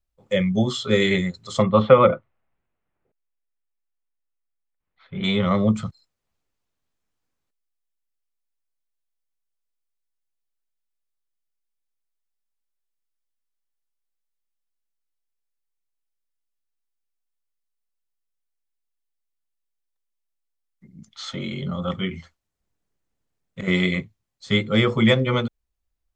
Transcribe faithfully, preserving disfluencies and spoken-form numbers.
En bus eh, son doce horas. Sí, no mucho. Sí, no, terrible. Eh, sí, oye, Julián, yo me